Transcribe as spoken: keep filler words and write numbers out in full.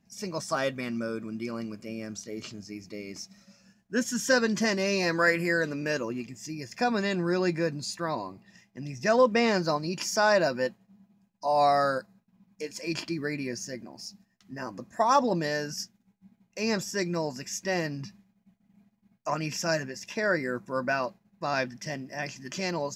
single sideband mode when dealing with A M stations these days. This is seven ten A M right here in the middle. You can see it's coming in really good and strong. And these yellow bands on each side of it are its H D radio signals. Now the problem is A M signals extend on each side of its carrier for about five to ten. Actually, the channel is